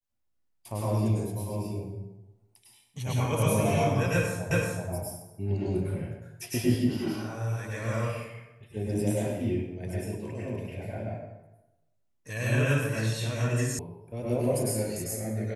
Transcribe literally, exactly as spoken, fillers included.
Sozinho mesmo, sozinho. Já morou sozinho alguma vez? Nunca. Ah, legal. Esse é um desafio, mas eu tô pronto pra encarar. É, a gente já disse. Eu adoro fazer exercício, sabe?